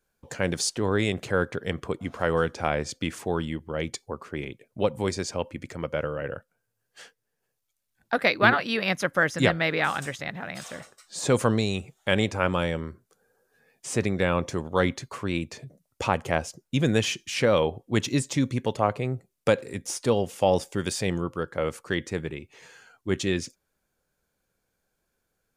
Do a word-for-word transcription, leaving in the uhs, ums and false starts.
kind of story and character input you prioritize before you write or create? What voices help you become a better writer? Okay, why don't you answer first, and yeah. then maybe I'll understand how to answer. So for me, anytime I am sitting down to write, create, podcast, even this show, which is two people talking, but it still falls through the same rubric of creativity, which is